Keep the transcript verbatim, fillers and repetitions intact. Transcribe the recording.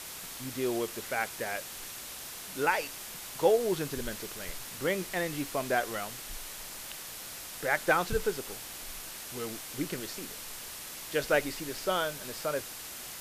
you deal with the fact that light goes into the mental plane, brings energy from that realm back down to the physical, where we can receive it. Just like you see the sun, and the sun is